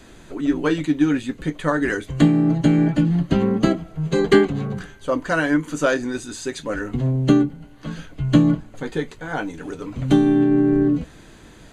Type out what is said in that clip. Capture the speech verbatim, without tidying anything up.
The way you can do it is you pick target airs. So I'm kind of emphasizing this as six minor. If I take, ah, I need a rhythm.